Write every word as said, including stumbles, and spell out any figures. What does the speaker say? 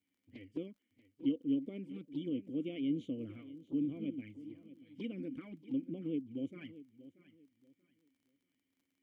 哎，所以有有关什么诋毁国家元首啦、军方的代志啊，伊人就头拢拢会无使。